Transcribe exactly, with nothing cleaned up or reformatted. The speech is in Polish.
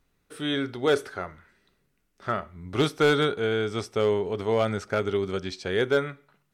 Sheffield West Ham. Ha, Brewster y, został odwołany z kadry U dwadzieścia jeden.